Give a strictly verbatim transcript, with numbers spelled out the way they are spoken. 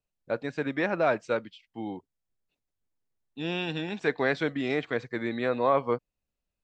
ela tem essa liberdade, sabe? Tipo, uhum, você conhece o ambiente, conhece a academia nova.